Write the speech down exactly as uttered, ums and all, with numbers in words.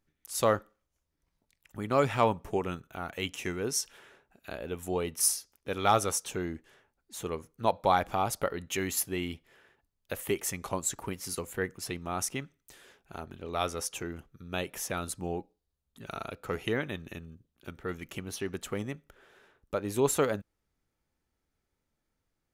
So we know how important uh, E Q is. Uh, it avoids, it allows us to sort of not bypass, but reduce the effects and consequences of frequency masking. Um, it allows us to make sounds more uh, coherent and, and improve the chemistry between them. But there's also an